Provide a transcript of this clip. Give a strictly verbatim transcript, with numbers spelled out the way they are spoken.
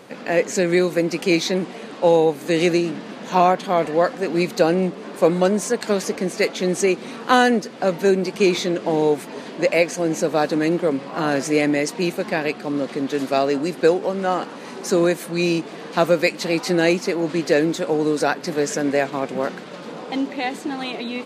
Uh, it's a real vindication of the really hard, hard work that we've done for months across the constituency, and a vindication of the excellence of Adam Ingram as the M S P for Carrickcumnock and Doon Valley. We've built on that. So if we have a victory tonight, it will be down to all those activists and their hard work. And personally, are you